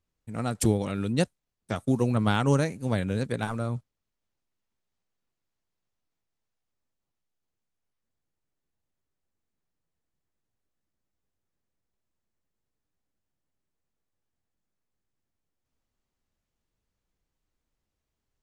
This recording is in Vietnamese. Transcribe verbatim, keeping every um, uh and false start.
Nó là chùa gọi là lớn nhất cả khu Đông Nam Á luôn đấy, không phải là lớn nhất Việt Nam đâu.